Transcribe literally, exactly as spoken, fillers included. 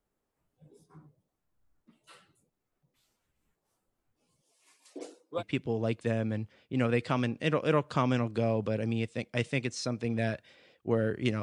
People like them, and you know they come and it'll it'll come and it'll go. But I mean, I think I think it's something that where you know.